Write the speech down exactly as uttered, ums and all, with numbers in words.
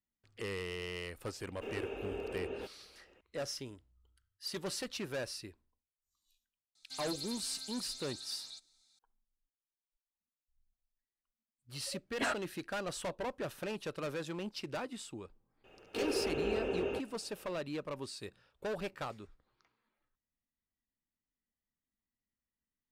é, fazer uma pergunta. É assim, se você tivesse alguns instantes de se personificar na sua própria frente através de uma entidade sua, quem seria e o que você falaria para você? Qual o recado?